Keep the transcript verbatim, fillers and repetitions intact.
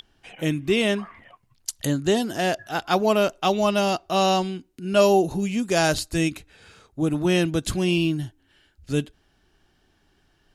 And then, and then uh, I want to I want to um, know who you guys think would win between the